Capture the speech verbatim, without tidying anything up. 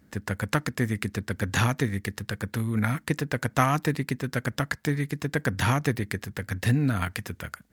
Te takatakatere ki te takadhatere ki te takatuna ki te takatatere ki te takatatere ki te takadhatere ki te takadhinna ki te taka.